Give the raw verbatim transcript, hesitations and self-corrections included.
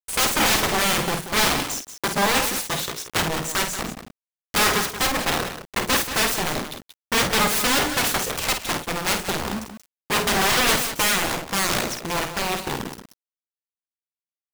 Cecily Graham of France was more suspicious than Cecily, for it was probable that this personage, who had been so precious a captive from Newfoundland, would be more less foul of prize more hardened.